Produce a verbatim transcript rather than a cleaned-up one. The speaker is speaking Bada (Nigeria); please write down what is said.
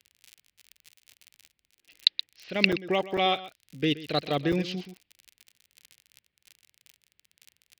Sira me kula-kula be tra-tra beunsu.